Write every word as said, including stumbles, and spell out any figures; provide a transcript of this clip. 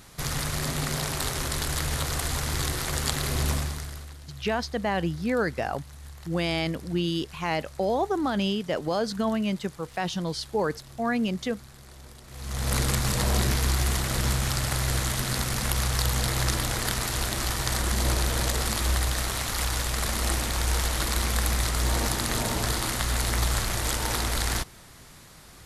Just about a year ago, when we had all the money that was going into professional sports pouring into